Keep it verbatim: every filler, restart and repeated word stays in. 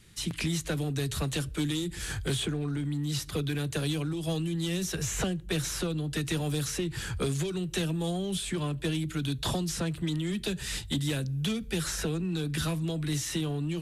cyclistes avant d'être interpellés. Selon le ministre de l'Intérieur, Laurent Nunez, cinq personnes ont été renversées volontairement sur un périple de trente-cinq minutes. Il y a deux personnes gravement blessées en urgence.